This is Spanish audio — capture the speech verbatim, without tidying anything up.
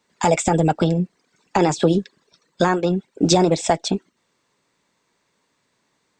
Alexander McQueen, Anna Sui, Lambin, Gianni Versace.